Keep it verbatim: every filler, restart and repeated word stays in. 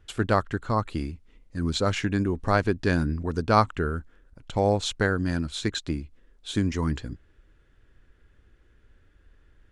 for Doctor Cocky and was ushered into a private den where the doctor, a tall, spare man of sixty, soon joined him.